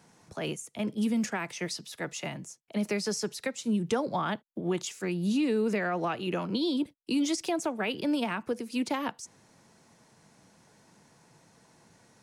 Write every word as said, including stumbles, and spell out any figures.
place and even tracks your subscriptions. And if there's a subscription you don't want, which for you, there are a lot you don't need, you can just cancel right in the app with a few taps.